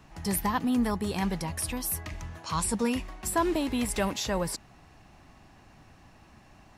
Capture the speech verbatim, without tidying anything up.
Does that mean they'll be ambidextrous? Possibly. Some babies don't show a